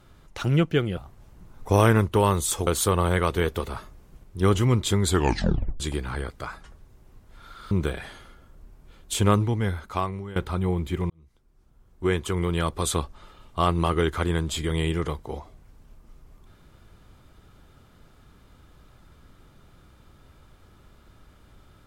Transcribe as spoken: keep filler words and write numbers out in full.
당뇨병이요. 과인은 또한 속설선화해가 됐도다. 요즘은 증세가 좋아지긴 하였다. 근데 지난 봄에 강무에 다녀온 뒤로는 왼쪽 눈이 아파서 안막을 가리는 지경에 이르렀고,